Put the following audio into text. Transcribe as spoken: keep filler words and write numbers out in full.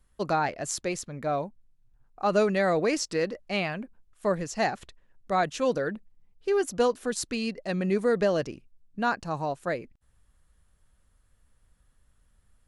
guy as spacemen go. Although narrow-waisted and, for his heft, broad-shouldered, he was built for speed and maneuverability, not to haul freight.